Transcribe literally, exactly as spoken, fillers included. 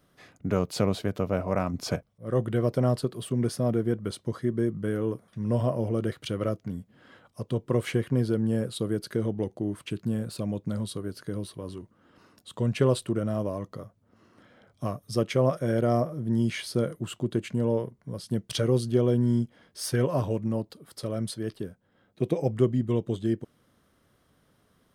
do celosvětového rámce. Rok devatenáct set osmdesát devět bez pochyby byl v mnoha ohledech převratný. A to pro všechny země sovětského bloku, včetně samotného Sovětského svazu. Skončila studená válka. A začala éra, v níž se uskutečnilo vlastně přerozdělení sil a hodnot v celém světě. Toto období bylo později